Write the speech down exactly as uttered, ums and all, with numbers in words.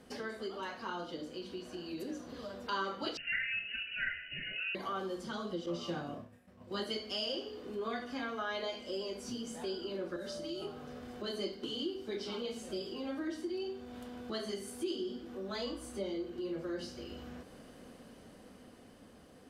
historically black colleges, H B C Us, um, which on the television show? Was it A, North Carolina A and T State University? Was it B, Virginia State University? Was it C, Langston University?